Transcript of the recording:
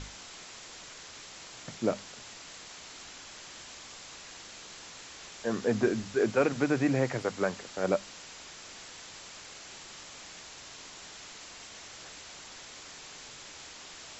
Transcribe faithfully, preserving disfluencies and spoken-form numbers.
لا. أم- الد- الد- الدار البيضاء دي اللي هي كازابلانكا، فلا.